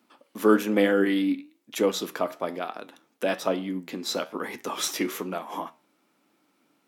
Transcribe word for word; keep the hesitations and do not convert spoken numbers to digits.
Virgin Mary, Joseph cucked by God. That's how you can separate those two from now on.